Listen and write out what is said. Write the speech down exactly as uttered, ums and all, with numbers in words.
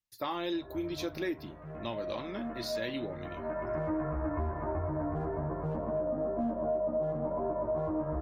Style quindici atleti, nove donne e sei uomini.